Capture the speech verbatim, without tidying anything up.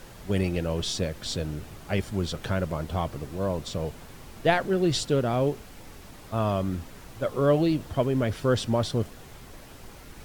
winning in oh six, and I was kind of on top of the world. So that really stood out. Um, the early, probably my first muscle